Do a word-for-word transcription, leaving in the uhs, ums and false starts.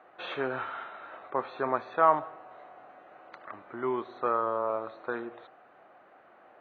По всем осям, плюс э, стоит